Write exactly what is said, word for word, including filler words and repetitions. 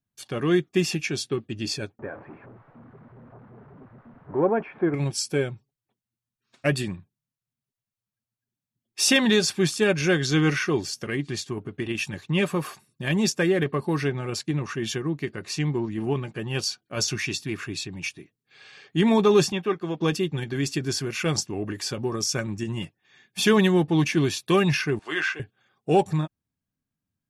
второй — тысяча сто пятьдесят пятый. Глава четырнадцатая. один. Семь лет спустя Джек завершил строительство поперечных нефов, и они стояли похожие на раскинувшиеся руки, как символ его, наконец, осуществившейся мечты. Ему удалось не только воплотить, но и довести до совершенства облик собора Сен-Дени. Все у него получилось тоньше, выше, окна